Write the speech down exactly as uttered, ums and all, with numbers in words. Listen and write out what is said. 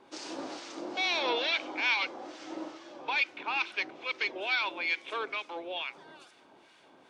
Oh, look out! Mike Kostic flipping wildly in turn number one.